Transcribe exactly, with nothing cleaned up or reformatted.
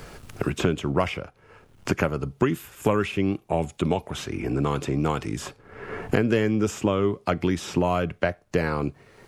They returned to Russia to cover the brief flourishing of democracy in the nineteen nineties, and then the slow, ugly slide back down